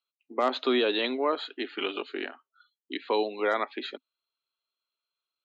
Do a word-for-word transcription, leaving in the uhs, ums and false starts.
Va estudiar llengües i filosofia, i fou un gran aficionat.